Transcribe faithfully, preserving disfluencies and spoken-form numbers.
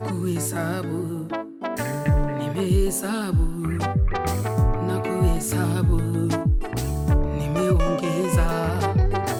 kuhesabu, nimehesabu na kuhesabu, nimeongeza